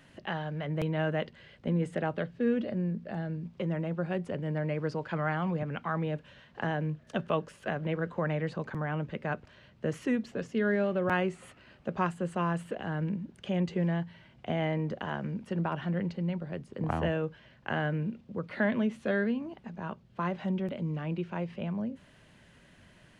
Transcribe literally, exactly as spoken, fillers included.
um, and they know that they need to set out their food and um, in their neighborhoods, and then their neighbors will come around. We have an army of, um, of folks, of neighborhood coordinators who will come around and pick up the soups, the cereal, the rice, the pasta sauce, um, canned tuna, and um, it's in about one hundred ten neighborhoods. And wow. so um, we're currently serving about five hundred ninety-five families.